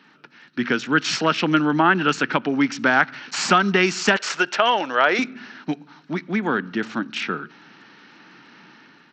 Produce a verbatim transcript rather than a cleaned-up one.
Because Rich Schlesselman reminded us a couple weeks back, Sunday sets the tone, right? We, we were a different church.